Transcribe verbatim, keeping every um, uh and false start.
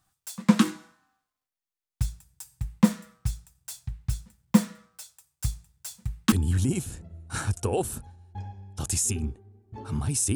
Benieuwd, lief? Tof. Laat eens zien. Amai,